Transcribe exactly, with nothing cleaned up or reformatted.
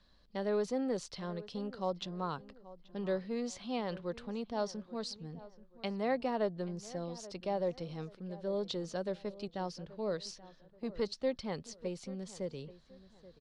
Now there was in this town a king called Jamak, under whose hand were twenty thousand horsemen, and there gathered themselves together to him from the villages other fifty thousand horse, who pitched their tents facing the city.